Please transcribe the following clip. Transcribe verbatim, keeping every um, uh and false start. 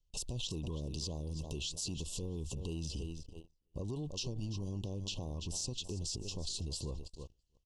Especially do I desire that they should see the fairy of the daisy, a little chubby, round-eyed child with such innocent trust in his look.